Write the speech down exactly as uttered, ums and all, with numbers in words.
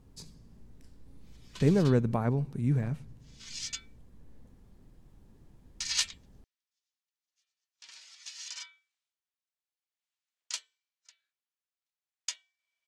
They've never read the Bible, but you have.